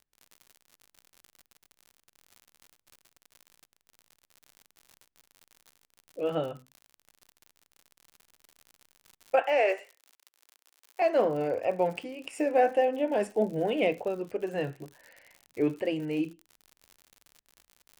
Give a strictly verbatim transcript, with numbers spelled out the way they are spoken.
Aham. É, é não, é é bom que, que você vai até um dia mais. O ruim é quando, por exemplo, eu treinei.